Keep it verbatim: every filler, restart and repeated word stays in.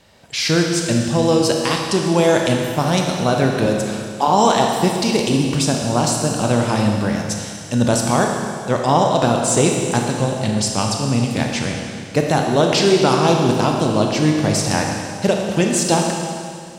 Shirts and polos, activewear, and fine leather goods, all at fifty to eighty percent less than other high-end brands. And the best part? They're all about safe, ethical, and responsible manufacturing. Get that luxury vibe without the luxury price tag. Hit up Quince dot com.